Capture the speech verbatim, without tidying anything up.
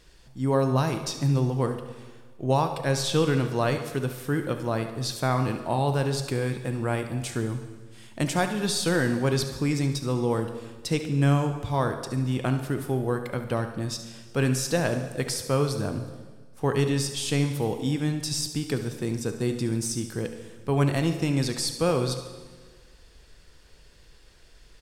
You are light in the Lord. Walk as children of light, for the fruit of light is found in all that is good and right and true. And try to discern what is pleasing to the Lord. Take no part in the unfruitful work of darkness, but instead expose them. For it is shameful even to speak of the things that they do in secret. But when anything is exposed,